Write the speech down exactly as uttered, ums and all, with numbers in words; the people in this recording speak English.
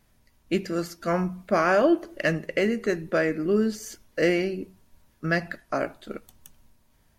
It was compiled and edited by Louis A. MacArthur.